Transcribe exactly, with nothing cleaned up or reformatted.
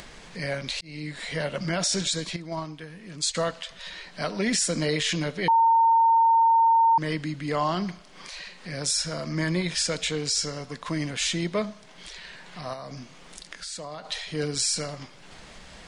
And he had a message that he wanted to instruct at least the nation of Israel, maybe beyond, as uh, many, such as uh, the Queen of Sheba, um, sought his uh,